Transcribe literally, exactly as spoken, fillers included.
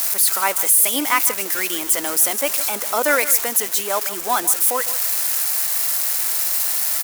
prescribe the same active ingredients in Ozempic and other expensive G L P ones for